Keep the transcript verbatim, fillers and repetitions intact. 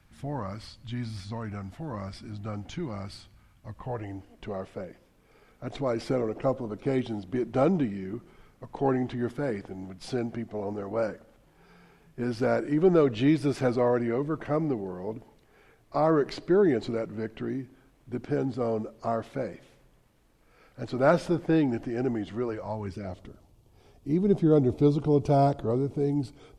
for us, Jesus has already done for us, is done to us according to our faith. That's why he said on a couple of occasions, be it done to you according to your faith, and would send people on their way. Is that even though Jesus has already overcome the world, our experience of that victory depends on our faith. And so that's the thing that the enemy's really always after. Even if you're under physical attack or other things,